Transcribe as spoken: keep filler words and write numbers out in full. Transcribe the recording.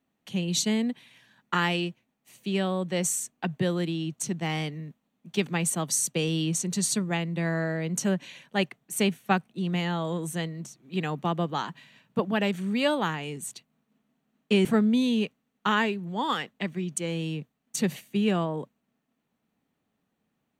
I feel this ability to then give myself space and to surrender and to like say fuck emails and, you know, blah, blah, blah. But what I've realized is for me, I want every day to feel